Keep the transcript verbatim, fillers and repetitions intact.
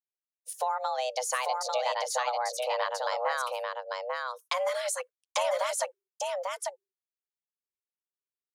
formally decided formally to do that until the words came out of my mouth. Came out of my mouth. And then I was like, damn, that's like, damn, that's a